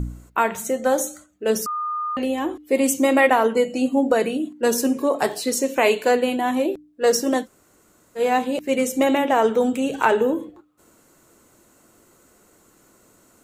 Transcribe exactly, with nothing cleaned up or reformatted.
आठ से दस लहसुन लिया। फिर इसमें मैं डाल देती हूँ बरी। लहसुन को अच्छे से फ्राई कर लेना है। लहसुन गया है। फिर इसमें मैं डाल दूंगी आलू।